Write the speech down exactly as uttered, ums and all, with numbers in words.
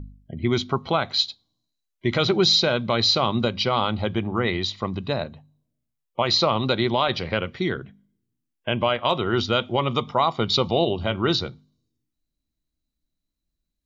And he was perplexed, because it was said by some that John had been raised from the dead, by some that Elijah had appeared, and by others that one of the prophets of old had risen.